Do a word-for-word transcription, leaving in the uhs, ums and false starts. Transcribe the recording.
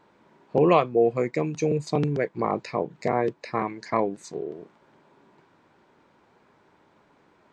好耐無去金鐘分域碼頭街探舅父